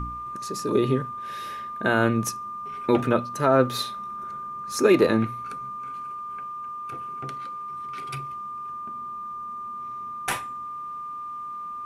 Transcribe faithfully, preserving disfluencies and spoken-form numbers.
This is the way here. And open up the tabs, slide it in.